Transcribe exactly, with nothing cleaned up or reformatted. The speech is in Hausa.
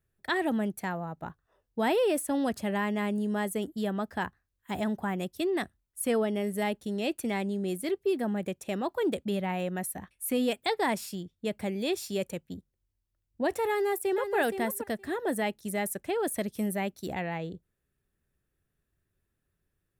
ƙara mantawa ba. Waye ya san wace rana ni ma zan iya maka a 'yan kwanakin nan? Sai wannan zakin ya yi tunani mai zurfi game da taimakon da ɓera ya masa. Sai ya ɗaga shi ya kalle shi ya tafi. Wata rana sai mafarauta suka kama zaki za su kai wa sarkin zaki a raye.